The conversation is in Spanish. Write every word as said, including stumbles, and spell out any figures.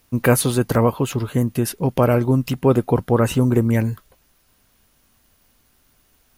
En casos de trabajos urgentes o para algún tipo de corporación gremial.